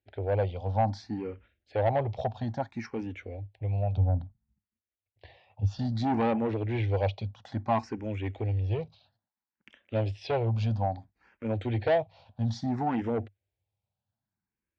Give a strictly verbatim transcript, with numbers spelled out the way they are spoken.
Et que voilà, ils revendent si. euh, c'est vraiment le propriétaire qui choisit, tu vois, le moment de vendre. Et s'il dit, voilà, moi aujourd'hui je veux racheter toutes les parts, c'est bon, j'ai économisé, l'investisseur est obligé de vendre. Mais dans tous les cas, même s'il vend, il vend au